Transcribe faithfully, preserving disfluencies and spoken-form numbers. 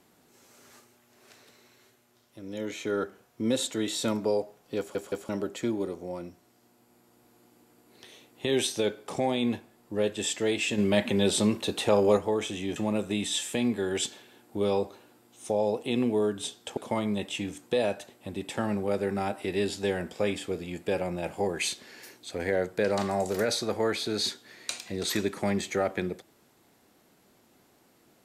And there's your mystery symbol if, if, if number two would have won. Here's the coin registration mechanism to tell what horses you've. One of these fingers will fall inwards to a coin that you've bet and determine whether or not it is there in place, whether you've bet on that horse. So here I've bet on all the rest of the horses, and you'll see the coins drop into place.